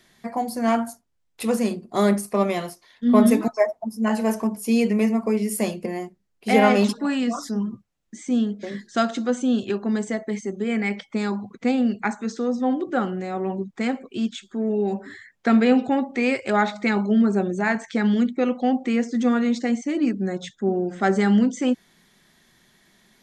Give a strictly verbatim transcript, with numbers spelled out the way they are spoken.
É como se nada, tipo assim, antes, pelo menos. Quando você Uhum. conversa como se nada tivesse acontecido, mesma coisa de sempre, né? Que É, geralmente tipo é isso. assim, Sim. entende? Só que, tipo assim, eu comecei a perceber, né, que tem, algu- tem, as pessoas vão mudando, né, ao longo do tempo, e, tipo, também um contexto, eu acho que tem algumas amizades que é muito pelo contexto de onde a gente está inserido, né? Tipo, fazia muito sentido